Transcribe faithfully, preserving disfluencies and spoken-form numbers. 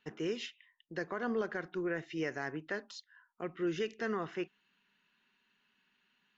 Tanmateix, d'acord amb la cartografia d'hàbitats, el projecte no afecta